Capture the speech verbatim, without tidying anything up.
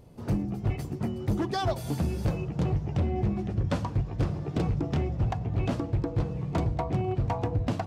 Cuquero.